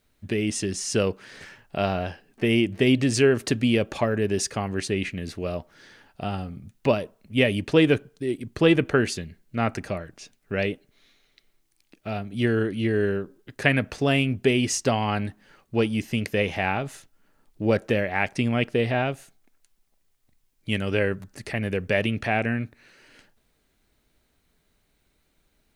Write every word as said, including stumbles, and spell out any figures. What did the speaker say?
basis. So uh, they they deserve to be a part of this conversation as well. Um, but yeah, you play the you play the person, not the cards, right? Um, you're you're kind of playing based on what you think they have, what they're acting like they have. You know, their kind of their betting pattern.